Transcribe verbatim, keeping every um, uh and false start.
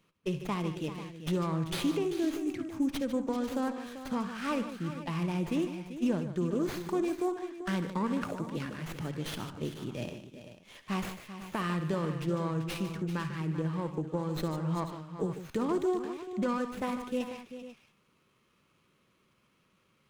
بهتره که جارچی بندازیم تو کوچه و بازار تا هر کی بلده یا درست کنه و انعام خوبی هم از پادشاه بگیره. پس فردا جارچی تو محله ها و بازارها افتاد و داد زد که